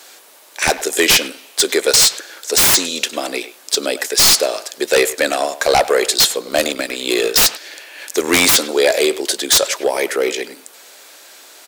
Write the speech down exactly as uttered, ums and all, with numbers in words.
had the vision to give us the seed money to make this start. They've been our collaborators for many, many years. The reason we are able to do such wide-ranging